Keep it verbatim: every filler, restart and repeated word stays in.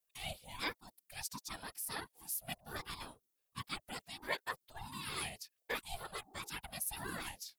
Der podcast चमक विस्मित भ गेलौ। एकर प्रतिभा अतुलनीय अछि आ एहि हमर बजट में सेहो अछि।